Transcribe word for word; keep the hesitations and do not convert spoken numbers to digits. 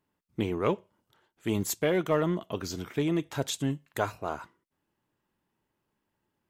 Ní raibh, bhíonn spéir gurm agus an chraonaigh taitniú gach leath.